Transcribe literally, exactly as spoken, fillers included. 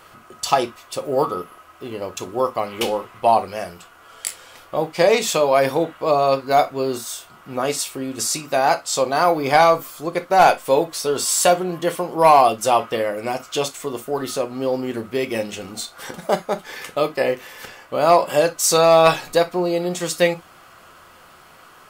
type to order, you know, to work on your bottom end. Okay, so I hope uh, that was nice for you to see that. So now we have, look at that, folks, there's seven different rods out there, and that's just for the forty-seven millimeter big engines. Okay, well, it's uh, definitely an interesting